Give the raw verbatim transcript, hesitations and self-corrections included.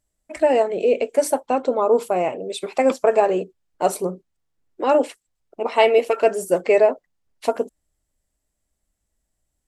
فكرة يعني ايه، القصة بتاعته معروفة يعني، مش محتاجة تتفرج عليه أصلا، معروف. محامي فقد الذاكرة، فقد